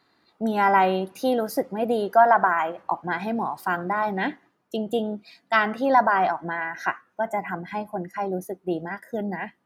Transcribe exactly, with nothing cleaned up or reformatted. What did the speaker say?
มีอะไรที่รู้สึกไม่ดีก็ระบายออกมาให้หมอฟังได้นะจริงๆการที่ระบายออกมาค่ะก็จะทำให้คนไข้รู้สึกดีมากขึ้นนะ